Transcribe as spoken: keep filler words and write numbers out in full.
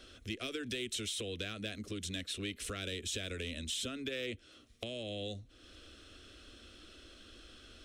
The other dates are sold out. That includes next week, Friday, Saturday, and Sunday. All